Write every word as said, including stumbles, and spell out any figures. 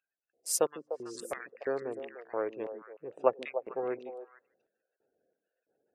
Some of these are German in origin, reflecting the origin